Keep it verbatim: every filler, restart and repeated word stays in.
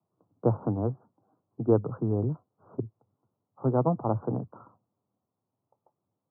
Personnage, Gabriel C. Regardant par la fenêtre.